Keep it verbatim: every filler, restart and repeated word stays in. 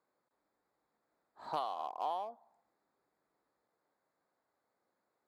好。